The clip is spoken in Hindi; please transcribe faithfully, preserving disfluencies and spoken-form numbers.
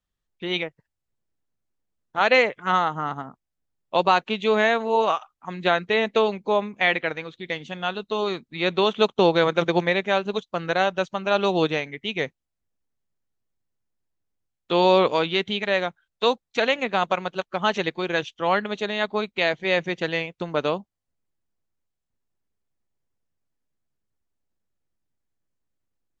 ठीक है। अरे हाँ हाँ हाँ। और बाकी जो है वो हम जानते हैं, तो उनको हम ऐड कर देंगे, उसकी टेंशन ना लो। तो ये दोस्त लोग तो हो गए, मतलब देखो मेरे ख्याल से कुछ पंद्रह दस पंद्रह लोग हो जाएंगे, ठीक है। तो और ये ठीक रहेगा। तो चलेंगे कहाँ पर, मतलब कहाँ चले, कोई रेस्टोरेंट में चले या कोई कैफे ऐफे चले, तुम बताओ।